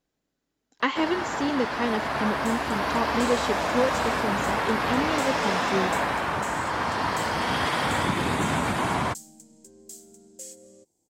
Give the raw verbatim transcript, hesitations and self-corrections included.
I haven't seen the kind of commitment from top leadership towards the concept in any other country.